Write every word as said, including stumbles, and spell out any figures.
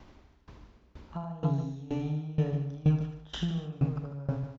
Ай-яй-яй, девчонка.